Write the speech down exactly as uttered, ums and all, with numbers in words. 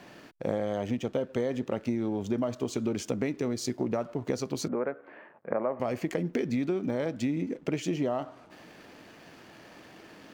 É, a gente até pede para que os demais torcedores também tenham esse cuidado, porque essa torcedora ela vai ficar impedida, né, de prestigiar